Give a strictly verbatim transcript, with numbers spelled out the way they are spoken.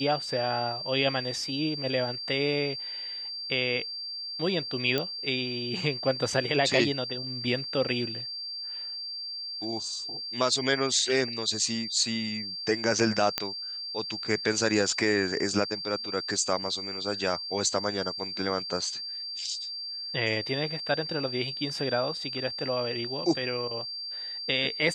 día, o sea, hoy amanecí, me levanté eh, muy entumido y en cuanto salí a la Sí, calle noté un viento horrible. uf, más o menos, eh, no sé si, si tengas el dato o tú qué pensarías que es, es la temperatura que está más o menos allá o esta mañana cuando te levantaste. Eh, tiene que estar entre los diez y quince grados, si quieres te lo averiguo, Uf, pero eh,